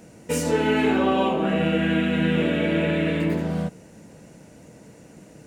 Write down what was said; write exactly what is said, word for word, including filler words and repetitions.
Stay awake.